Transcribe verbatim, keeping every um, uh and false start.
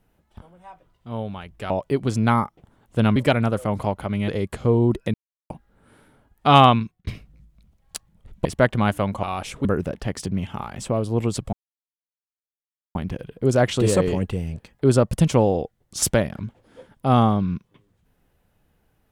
Tell them what happened. Oh my god. It was not the number. We've got another phone call coming in. A code and um it's back to my phone call. Gosh, that texted me hi. So I was a little disappointed. It was actually disappointing. A, it was a potential spam. Um